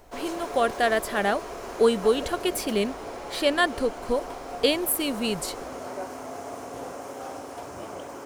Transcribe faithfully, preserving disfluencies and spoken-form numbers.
বিভিন্ন কর্তারা ছাড়াও ওই বৈঠকে ছিলেন সেনাধ্যক্ষ এন সি ভিজ।